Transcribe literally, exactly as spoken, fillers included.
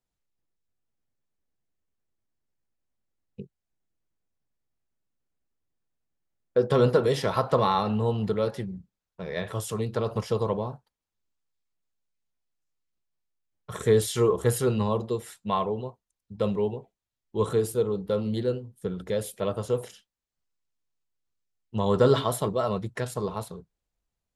طب انت ماشي حتى مع انهم دلوقتي يعني خسرانين ثلاث ماتشات ورا بعض. خسروا خسر النهارده في مع روما، قدام روما، وخسر قدام ميلان في الكاس ثلاثة صفر. ما هو ده اللي حصل بقى، ما دي الكارثه اللي حصلت.